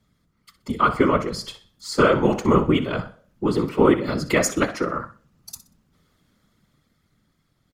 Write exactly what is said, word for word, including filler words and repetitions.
The archaeologist Sir Mortimer Wheeler was employed as guest lecturer.